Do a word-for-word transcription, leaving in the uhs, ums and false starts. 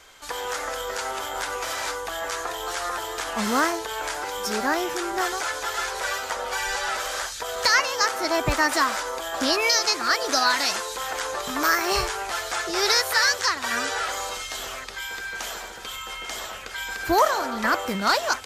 お前地雷踏んだな。誰がつれペタじゃ。みんなで何が悪い。お前許さんからな。フォローになってないわ。